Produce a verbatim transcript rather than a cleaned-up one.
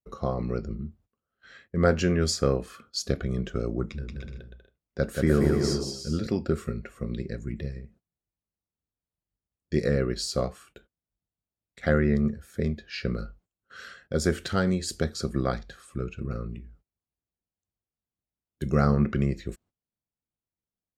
a calm rhythm. Imagine yourself stepping into a woodland that feels, that feels a little different from the everyday. The air is soft, carrying a faint shimmer, as if tiny specks of light float around you. The ground beneath your